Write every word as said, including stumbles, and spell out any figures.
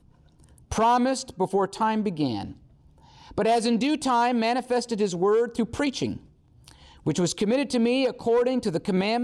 promised before time began, but has in due time manifested his word through preaching, which was committed to me according to the commandment